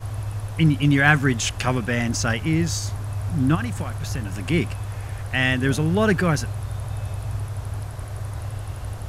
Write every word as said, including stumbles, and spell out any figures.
in, in your average cover band, say, is ninety-five percent of the gig. And there's a lot of guys that